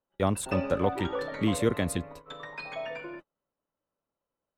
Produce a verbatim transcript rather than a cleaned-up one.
Ants Gunter Lokilt, Liis Jürgensilt.